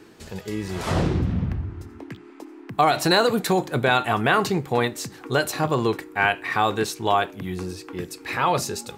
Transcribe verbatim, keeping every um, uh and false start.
and easy. All right, so now that we've talked about our mounting points, let's have a look at how this light uses its power system.